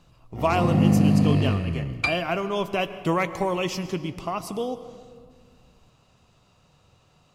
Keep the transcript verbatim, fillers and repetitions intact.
violent incidents go down. Again, I, I don't know if that direct correlation could be possible,